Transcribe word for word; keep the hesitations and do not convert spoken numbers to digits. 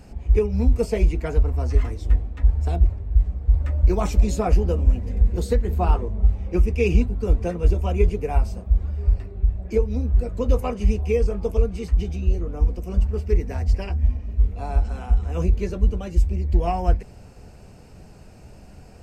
Eu nunca saí de casa para fazer mais um, sabe? Eu acho que isso ajuda muito. Eu sempre falo, eu fiquei rico cantando, mas eu faria de graça. Eu nunca, quando eu falo de riqueza, não estou falando de, de dinheiro não, estou falando de prosperidade, tá? A, a, é uma riqueza muito mais espiritual até.